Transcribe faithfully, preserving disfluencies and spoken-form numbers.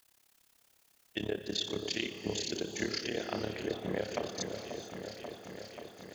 In der Diskothek musste der Türsteher Annegret mehrfach